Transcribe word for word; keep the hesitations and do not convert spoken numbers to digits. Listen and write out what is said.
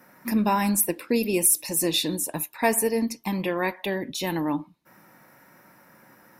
Combines the previous positions of President and Director General.